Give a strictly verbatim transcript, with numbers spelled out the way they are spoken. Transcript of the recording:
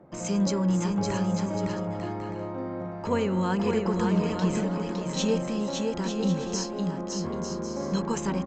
戦場になった声を上げることのできず消えていった命残され